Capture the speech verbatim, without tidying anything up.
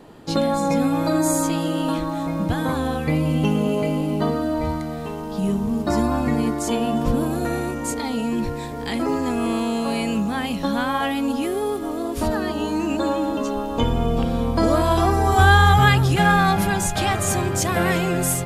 Just don't see Barry. You would only take one time. I know in my heart, and you will find. Whoa, whoa, like your first cat sometimes.